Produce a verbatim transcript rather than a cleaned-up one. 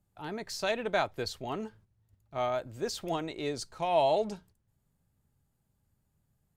I'm excited about this one. Uh, this one is called